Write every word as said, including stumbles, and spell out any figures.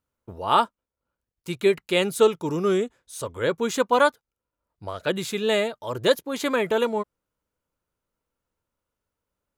व्वा! Ticket cancel करूनय सगळे पयशे परत? म्हाका दिशिल्लें अर्देच पयशे मेळटले म्हूण.